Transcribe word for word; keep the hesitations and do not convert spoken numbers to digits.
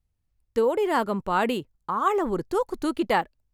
தோடி ராகம் பாடி ஆள ஒரு தூக்கு தூக்கிட்டார்.